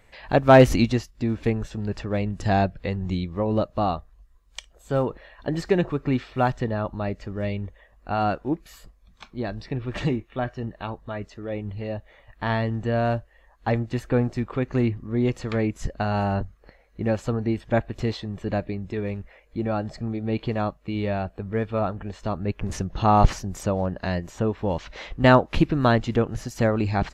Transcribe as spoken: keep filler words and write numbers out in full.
advise that you just do things from the terrain tab in the roll-up bar. So I'm just going to quickly flatten out my terrain. Uh, oops. Yeah, I'm just going to quickly flatten out my terrain here, and uh, I'm just going to quickly reiterate uh, you know, some of these repetitions that I've been doing. You know, I'm just going to be making out the uh, the river. I'm going to start making some paths and so on and so forth. Now, keep in mind, you don't necessarily have